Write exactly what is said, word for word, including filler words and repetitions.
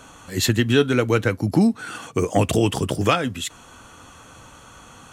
Et cet épisode de la boîte à coucou, euh, entre autres trouvailles, puisque